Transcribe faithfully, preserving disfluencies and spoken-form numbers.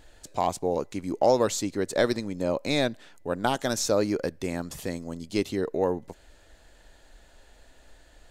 possible, give you all of our secrets, everything we know, and we're not going to sell you a damn thing when you get here or